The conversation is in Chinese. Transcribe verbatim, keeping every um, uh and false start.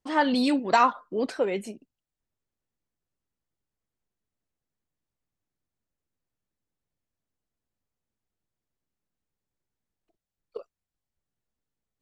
它离五大湖特别近。